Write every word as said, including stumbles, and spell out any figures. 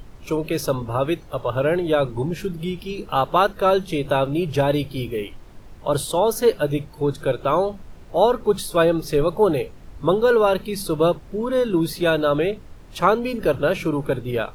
बच्चों के संभावित अपहरण या गुमशुदगी की आपातकाल चेतावनी जारी की गई और सौ से अधिक खोजकर्ताओं और कुछ स्वयंसेवकों ने मंगलवार की सुबह पूरे लुइसियाना में छानबीन करना शुरू कर दिया।